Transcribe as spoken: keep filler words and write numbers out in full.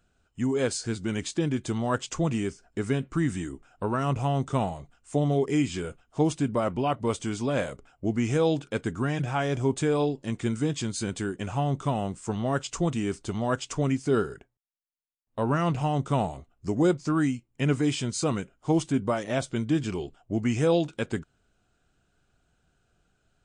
U S has been extended to March twentieth. Event preview around Hong Kong. FOMO Asia, hosted by Blockbusters Lab, will be held at the Grand Hyatt Hotel and Convention Center in Hong Kong from March twentieth to March twenty-third. Around Hong Kong, the Web three Innovation Summit, hosted by Aspen Digital, will be held at the